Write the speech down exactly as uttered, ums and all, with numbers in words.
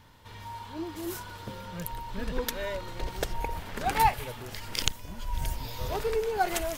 Nerede? Nerede? O da niye var ya?